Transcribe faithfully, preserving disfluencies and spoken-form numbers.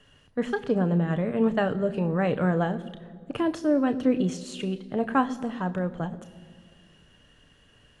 Reflecting on the matter, and without looking right or left, the councillor went through East Street and across the Habro Platz.